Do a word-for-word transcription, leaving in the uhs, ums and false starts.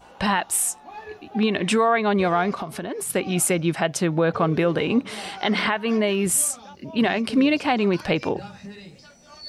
perhaps, you know, drawing on your own confidence that you said you've had to work on building and having these, you know, and communicating with people?